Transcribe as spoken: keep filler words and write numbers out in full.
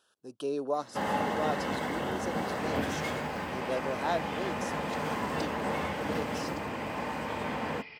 The gay wasp brought his wings and his wings. He never had wings such as he did.